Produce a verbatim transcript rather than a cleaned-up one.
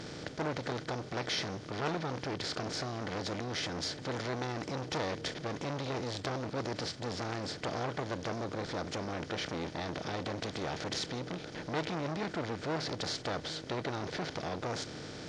political complexion relevant to its concerned resolutions will remain intact when India is done with its designs to alter the demography of Jammu and Kashmir and identity of its people, making India to reverse its steps taken on fifth August